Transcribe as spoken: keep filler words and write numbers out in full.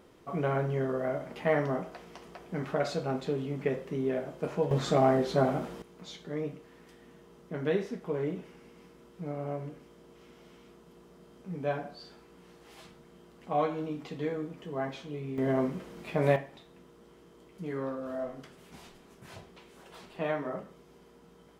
On your uh, camera and press it until you get the uh, the full size uh, screen, and basically um, that's all you need to do to actually um, connect your uh, camera